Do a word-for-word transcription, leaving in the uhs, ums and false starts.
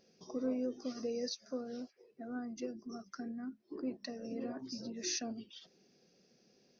Amakuru y'uko Rayon Sports yabanje guhakana kwitabira iri rushanwa